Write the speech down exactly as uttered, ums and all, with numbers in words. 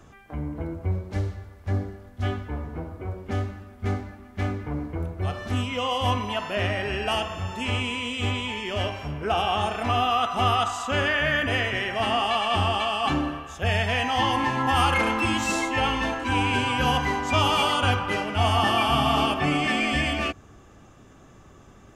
Addio mia bella, addio, l'armata se ne va. Se non partissi anch'io sarebbe una